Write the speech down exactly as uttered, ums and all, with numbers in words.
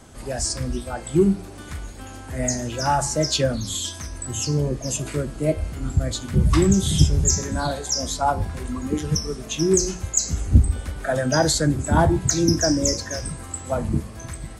criação de Wagyu é, já há sete anos. Eu sou consultor técnico na parte de bovinos, sou veterinário responsável pelo manejo reprodutivo, calendário sanitário e clínica médica Wagyu.